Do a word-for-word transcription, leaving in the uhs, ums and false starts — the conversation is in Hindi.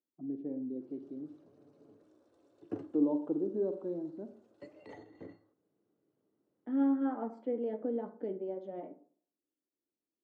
हमेशा इंडिया के किंग्स। तो लॉक कर दे फिर आपका ये आंसर। हाँ हाँ ऑस्ट्रेलिया को लॉक कर दिया जाए।